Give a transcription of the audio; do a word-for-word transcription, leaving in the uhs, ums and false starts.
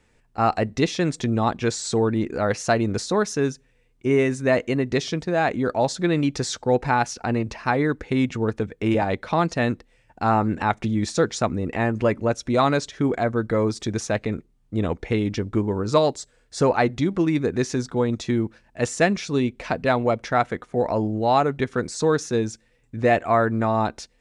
uh, additions to not just sorting or citing the sources is that in addition to that, you're also going to need to scroll past an entire page worth of A I content um, after you search something. And like, let's be honest, whoever goes to the second, you know, page of Google results. So I do believe that this is going to essentially cut down web traffic for a lot of different sources that are not